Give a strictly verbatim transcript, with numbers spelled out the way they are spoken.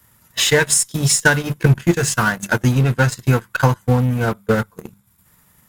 Chevsky studied computer science at the University of California, Berkeley.